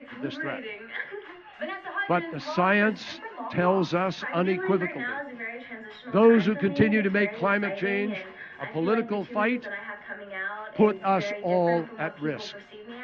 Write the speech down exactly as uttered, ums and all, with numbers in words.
this threat. But the science tells us unequivocally, those who continue to make climate change a political fight put us all at risk.